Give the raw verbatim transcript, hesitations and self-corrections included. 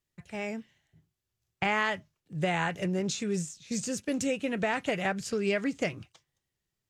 Okay. At that, and then she was she's just been taken aback at absolutely everything.